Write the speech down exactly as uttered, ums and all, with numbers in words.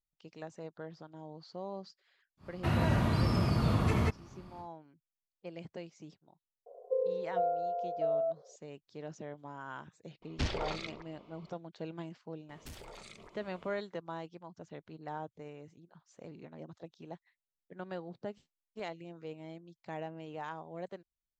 qué clase de persona vos sos. Por ejemplo, a mí me costó muchísimo el estoicismo. Y a mí que yo, no sé, quiero ser más espiritual, me, me, me gusta mucho el mindfulness. Y también por el tema de que me gusta hacer pilates y no sé, vivir una vida más tranquila. Pero no me gusta que que alguien venga en mi cara y me diga, ahora tenés